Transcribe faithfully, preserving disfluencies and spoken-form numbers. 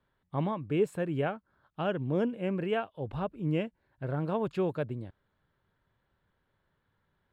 ᱟᱢᱟᱜ ᱵᱮᱥᱟᱹᱨᱤᱭᱟᱜ ᱟᱨ ᱢᱟᱹᱱ ᱮᱢ ᱨᱮᱭᱟᱜ ᱚᱵᱷᱟᱵ ᱤᱧᱮ ᱨᱟᱸᱜᱟᱣ ᱚᱪᱚ ᱟᱠᱟᱫᱤᱧᱟ ᱾